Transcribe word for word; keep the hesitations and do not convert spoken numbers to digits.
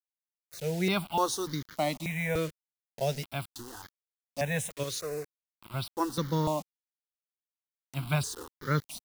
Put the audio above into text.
So we have also the criteria or the F D I. That is also responsible investor,